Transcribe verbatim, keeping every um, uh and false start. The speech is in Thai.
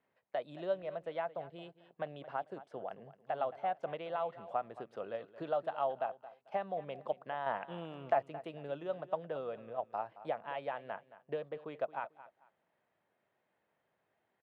แต่อีเรื่องนี้มันจะยากตรงที่มันมีพาร์ทสืบสวนแต่เราแทบจะไม่ได้เล่าถึงความเป็นสืบสวนเลยคือเราจะเอาแบบแค่โมเมนต์กบหน้าแต่จริงๆเนื้อเรื่องมันต้องเดินนึกออกปะอย่างอายันน่ะเดินไปคุยกับอัก